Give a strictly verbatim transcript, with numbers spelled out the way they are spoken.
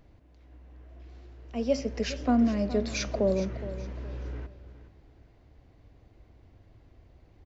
А если ты шпана идет в школу?